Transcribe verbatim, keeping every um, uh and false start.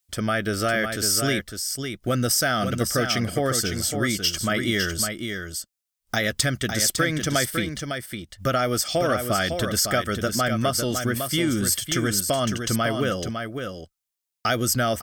to my desire, to, my to, desire sleep, to sleep, when the sound when of the approaching sound horses, of approaching horses reached, my, reached ears. my ears. I attempted to, I spring, attempted to, my, to spring feet, to my feet, but I was horrified, I was horrified to discover to that, discover my muscles that my refused, refused to respond, to, respond to, my will. to my will. I was now